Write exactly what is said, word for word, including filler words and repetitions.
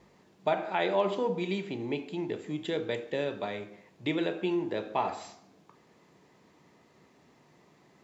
But I also believe in making the future better by developing the past.